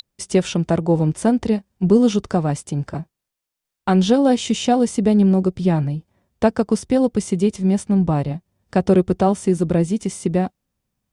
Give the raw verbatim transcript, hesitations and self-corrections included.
В опустевшем торговом центре было жутковастенько. Анжела ощущала себя немного пьяной, так как успела посидеть в местном баре, который пытался изобразить из себя